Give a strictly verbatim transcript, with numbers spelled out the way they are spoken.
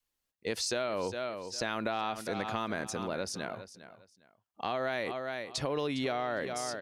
If so, if so sound off sound in the comments and let us know. Let us know. All right, all right. Total, Total yards. yards.